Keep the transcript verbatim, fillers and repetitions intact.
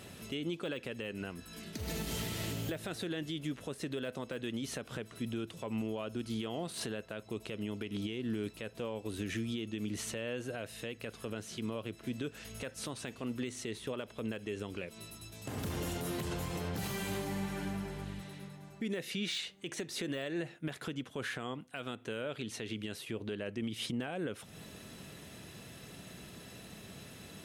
et Nicolas Cadenne. La fin ce lundi du procès de l'attentat de Nice après plus de trois mois d'audience. L'attaque au camion bélier le quatorze juillet deux mille seize a fait quatre-vingt-six morts et plus de quatre cent cinquante blessés sur la promenade des Anglais. Une affiche exceptionnelle mercredi prochain à vingt heures. Il s'agit bien sûr de la demi-finale.